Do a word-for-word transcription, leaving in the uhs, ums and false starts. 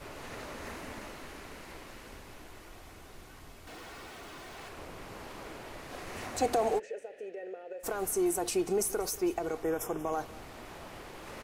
Přitom už za týden má ve Francii začít mistrovství Evropy ve fotbale.